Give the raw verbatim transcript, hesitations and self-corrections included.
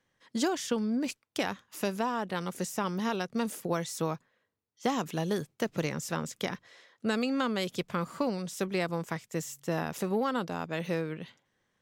gör så mycket för världen och för samhället men får så jävla lite på ren svenska. När min mamma gick i pension så blev hon faktiskt förvånad över hur